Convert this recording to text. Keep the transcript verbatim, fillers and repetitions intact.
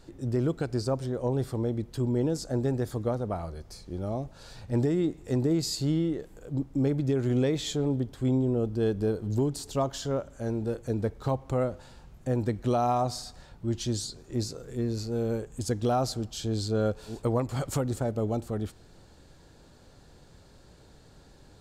They look at this object only for maybe two minutes and then they forgot about it, you know, and they and they see maybe the relation between, you know, the the wood structure and the, and the copper and the glass, which is is is uh, is a glass which is uh, one forty-five by one forty-five.